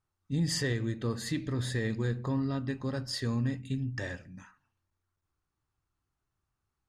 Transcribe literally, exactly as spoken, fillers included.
In seguito si prosegue con la decorazione interna.